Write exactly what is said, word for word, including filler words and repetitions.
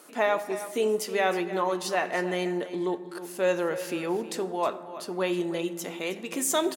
powerful thing to be able to acknowledge that and then look further afield to what to where you need to head, because sometimes